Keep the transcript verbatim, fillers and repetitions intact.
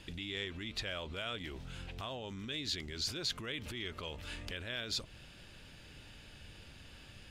D A retail value. How amazing is this great vehicle? It has